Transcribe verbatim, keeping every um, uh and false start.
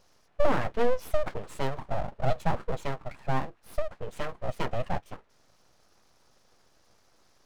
亚洲新孔香火为角孔香火科新孔香火下的一个种。